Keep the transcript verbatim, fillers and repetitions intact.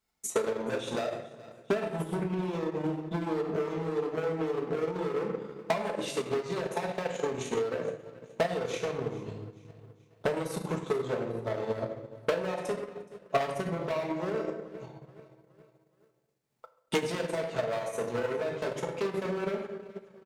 Arkadaşlar ben huzurluyum, mutluyum, oynuyorum, oynuyorum, oynuyorum ama işte gece yatarken şöyle düşünüyorum. Ben yaşamıyorum. Ben nasıl kurtulacağım bundan ya? Ben artık artık bu bağımlılığı gece yatarken rahatsız ediyor. Oynarken çok keyif alıyorum.